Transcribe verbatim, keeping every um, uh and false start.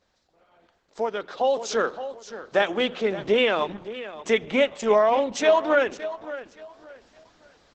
for the culture that we condemn to get to our own children.